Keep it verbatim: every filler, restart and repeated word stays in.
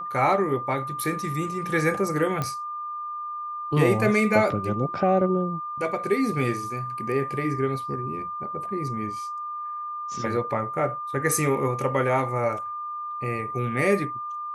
caro, eu pago tipo cento e vinte em trezentas gramas. E aí também Nossa, tá dá, pagando tipo, caro mesmo. dá para três meses, né? Porque daí é três gramas por dia, dá para três meses. Mas eu Sim. pago caro. Só que assim, eu, eu trabalhava é, com um médico.